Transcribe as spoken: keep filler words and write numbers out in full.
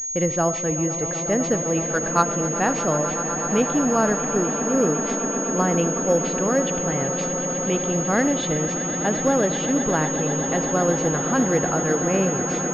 It is also used extensively for caulking vessels, making waterproof roofs, lining cold storage plants, making varnishes, as well as shoe blacking, as well as in a hundred other ways.